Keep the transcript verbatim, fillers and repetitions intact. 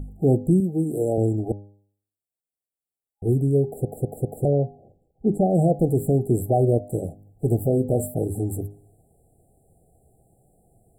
will be re-airing Radio Claire, which I happen to think is right up there for the very best versions of